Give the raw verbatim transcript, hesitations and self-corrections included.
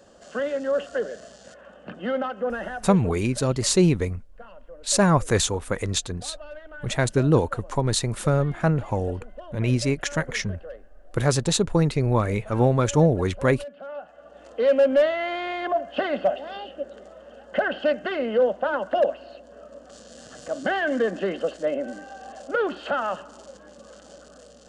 Free in your spirit. You're not going to have... Some weeds are deceiving. Sow thistle, for instance, which has the look of promising firm handhold and easy extraction, but has a disappointing way of almost always breaking. In the name of Jesus, cursed be your foul force. Command in Jesus' name, loose her.